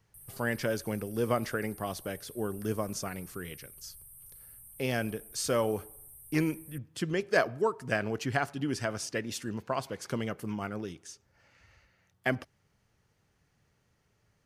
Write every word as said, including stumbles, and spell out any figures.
franchise going to live on trading prospects or live on signing free agents? And so in to make that work, then what you have to do is have a steady stream of prospects coming up from the minor leagues. And